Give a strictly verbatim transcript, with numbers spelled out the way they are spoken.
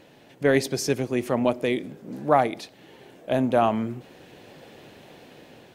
very specifically from what they write. And um,